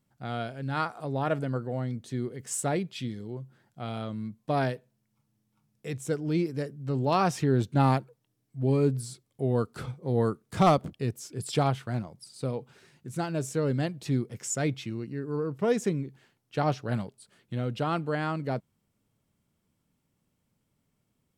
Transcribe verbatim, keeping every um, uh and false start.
Uh, not a lot of them are going to excite you, um, but it's at least that the loss here is not Woods or or Kupp. It's it's Josh Reynolds. So it's not necessarily meant to excite you. You're replacing Josh Reynolds. You know, John Brown got